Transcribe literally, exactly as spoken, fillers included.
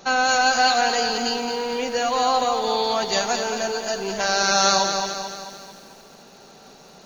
عَلَيْهِم مِّدْرَارًا وَجَعَلْنَا الْأَنْهَارَ